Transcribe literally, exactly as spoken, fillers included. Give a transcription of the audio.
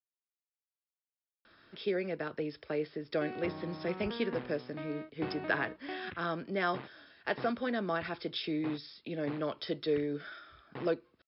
Hearing about these places, don't listen. So thank you to the person who, who did that. Um, now, at some point I might have to choose, you know, not to do lo-